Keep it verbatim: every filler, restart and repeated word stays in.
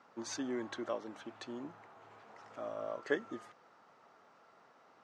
and see you in two thousand fifteen. Uh, okay, if